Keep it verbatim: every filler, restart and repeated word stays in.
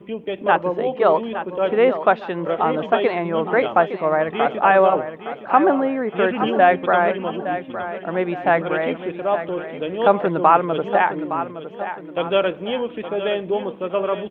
Not to say guilt. Today's questions on the second annual Great Bicycle Ride Across Iowa, commonly referred to SAGBRAI, or maybe SAGBRAI, come from the bottom of the stack.